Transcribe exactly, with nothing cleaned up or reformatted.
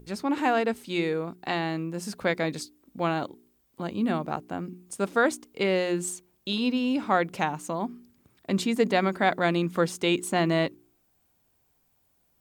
I just want to highlight a few, and this is quick. I just want to let you know about them. So the first is Edie Hardcastle, and she's a Democrat running for state Senate